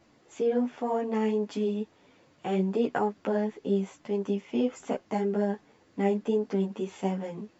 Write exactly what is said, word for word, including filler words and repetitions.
zero four nine G and date of birth is twenty-fifth September nineteen twenty-seven.